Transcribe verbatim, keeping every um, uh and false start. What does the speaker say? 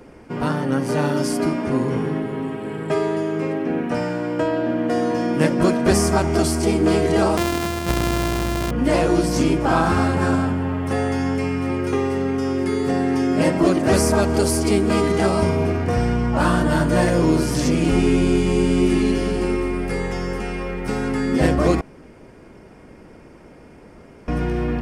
Pána zástupu. Neboť bez svatosti nikdo neuzdí Pána. Neboť bez svatosti nikdo Pána neuzdí. Neboť